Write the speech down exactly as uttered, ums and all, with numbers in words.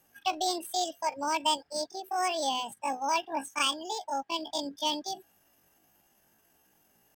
After being sealed for more than eighty-four years, the vault was finally opened in twenty